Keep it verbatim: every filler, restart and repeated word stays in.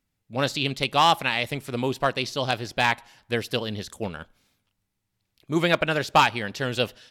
want to see him take off, and I think for the most part, they still have his back. They're still in his corner. Moving up another spot here in terms of